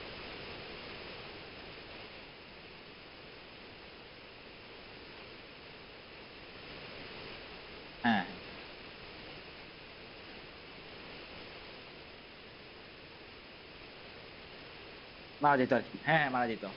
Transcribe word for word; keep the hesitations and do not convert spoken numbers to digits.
হ্যাঁ, মারা যেত আর কি। হ্যাঁ, মারা যেত।